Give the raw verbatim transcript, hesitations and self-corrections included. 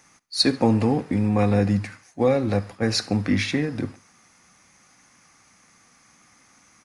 Cependant, une maladie du foie l'a presque empêché de